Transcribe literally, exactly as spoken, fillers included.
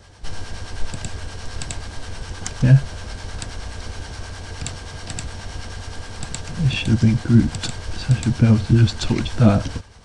Yeah. It should have been grouped, so I should be able to just touch that.